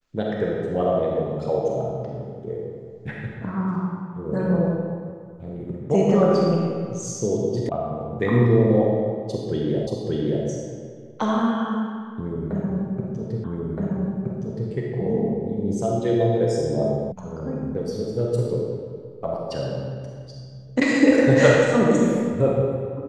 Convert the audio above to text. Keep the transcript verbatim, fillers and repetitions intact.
なくても困らないものを買おうかなって思って。ああ、うん。なるほど。はい、贅僕は、沢趣味。そう、じあの、電動のちょっといいや、ちょっといいやつ。あうあ、なんるほど。だと、うん。だと結構、に、さんじゅうまんぐらいするのあるの。う高い。ん。でもそれ、それはちょっと余っちゃうなって感じ。そうですね。